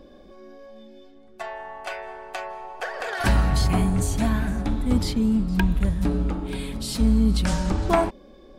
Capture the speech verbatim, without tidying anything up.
山下的情歌是这我